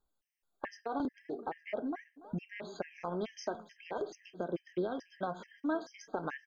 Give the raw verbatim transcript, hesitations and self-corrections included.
Es varen dur a terme diverses reunions sectorials i territorials d'una forma sistemàtica.